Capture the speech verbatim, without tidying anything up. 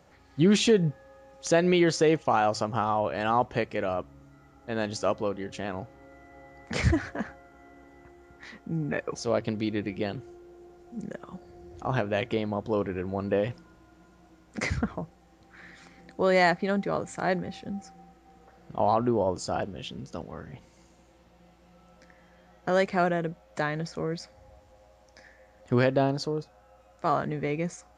You should send me your save file somehow, and I'll pick it up, and then just upload to your channel. No. So I can beat it again. No. I'll have that game uploaded in one day. Well, yeah, if you don't do all the side missions. Oh, I'll do all the side missions, don't worry. I like how it had dinosaurs. Who had dinosaurs? Fallout New Vegas.